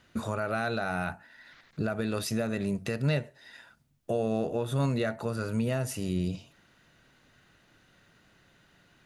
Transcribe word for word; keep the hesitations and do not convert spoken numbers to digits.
mejorará la, la velocidad del internet. O, o son ya cosas mías y...